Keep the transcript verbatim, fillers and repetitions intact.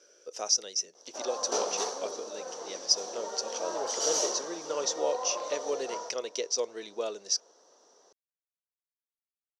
but fascinating. If you'd like to watch it, I've put a link in the episode notes. I highly recommend it. It's a really nice watch. Everyone in it kind of gets on really well in this